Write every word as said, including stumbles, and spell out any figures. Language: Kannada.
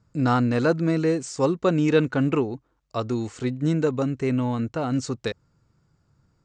ನಾನ್ ನೆಲದ್ಮೇಲೆ ಸ್ವಲ್ಪ ನೀರನ್ ಕಂಡ್ರೂ ಅದು ಫ್ರಿಜ್ನಿಂದ ಬಂತೇನೋ ಅಂತ ಅನ್ಸುತ್ತೆ.